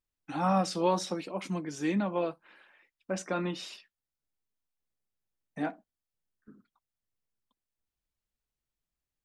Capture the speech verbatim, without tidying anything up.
Ja, so was habe ich auch schon mal gesehen, aber ich weiß gar nicht. Ja,